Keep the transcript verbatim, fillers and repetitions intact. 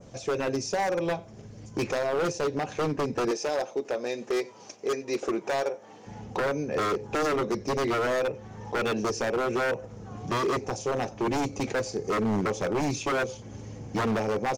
internacionalizarla y cada vez hay más gente interesada justamente en disfrutar con eh, todo lo que tiene que ver con el desarrollo de estas zonas turísticas en los servicios y en las demás